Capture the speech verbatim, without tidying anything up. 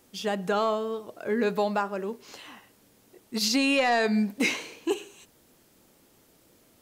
J'adore le bon Barolo. J'ai... Euh...